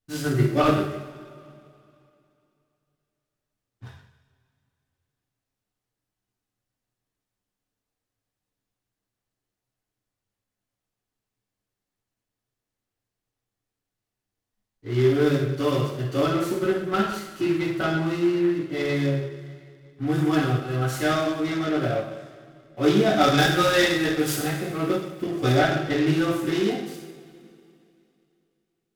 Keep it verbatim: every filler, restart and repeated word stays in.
sesenta y cuatro. Yo creo que en todos, en todos los Super Smash Kirby está muy, eh, muy bueno, demasiado bien valorado. Oye, hablando de, de personajes rotos, ¿tú juegas el League of Legends?